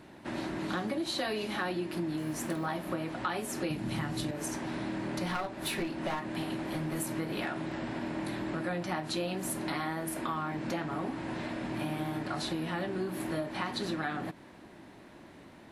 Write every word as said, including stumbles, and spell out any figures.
I'm going to show you how you can use the LifeWave IceWave patches to help treat back pain in this video. We're going to have James as our demo, and I'll show you how to move the patches around.